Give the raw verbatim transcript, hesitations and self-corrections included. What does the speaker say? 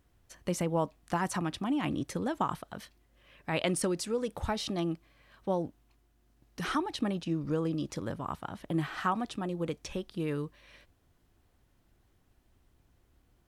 They say, well, that's how much money I need to live off of, right? And so it's really questioning, well, how much money do you really need to live off of? And how much money would it take you